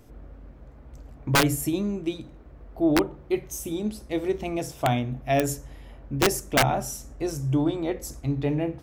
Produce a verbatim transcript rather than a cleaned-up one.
By seeing the code, it seems everything is fine, as this class is doing its intended